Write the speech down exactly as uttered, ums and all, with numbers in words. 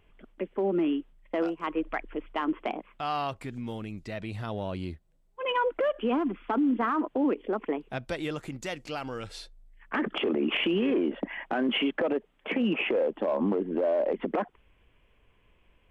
before me, so he had his breakfast downstairs. Ah, oh, good morning, Debbie. How are you? Morning, I'm good, yeah. The sun's out. Oh, it's lovely. I bet you're looking dead glamorous. Actually, she is. And she's got a T-shirt on with, uh, it's a black